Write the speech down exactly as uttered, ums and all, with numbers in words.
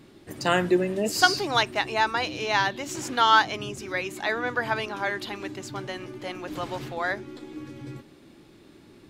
time doing this? Something like that. Yeah, my yeah. This is not an easy race. I remember having a harder time with this one than than with level four.